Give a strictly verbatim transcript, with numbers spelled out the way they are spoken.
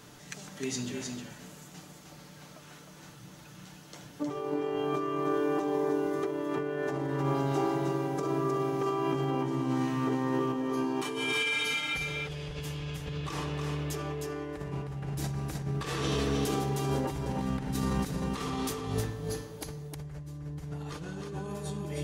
Please enjoy. Please enjoy.